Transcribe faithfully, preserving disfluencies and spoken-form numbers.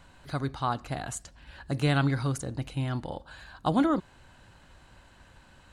Recovery Podcast. Again, I'm your host, Edna Campbell. I want to